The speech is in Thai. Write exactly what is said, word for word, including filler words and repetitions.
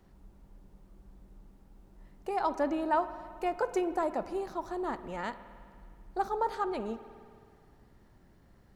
แกออกจะดีแล้วแกก็จริงใจกับพี่เขาขนาดเนี้ยแล้วเขามาทำอย่างนี้